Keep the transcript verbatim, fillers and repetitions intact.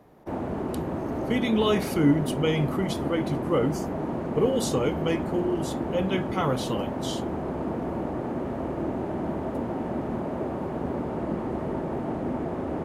Feeding live foods may increase the rate of growth, but also may cause endoparasites.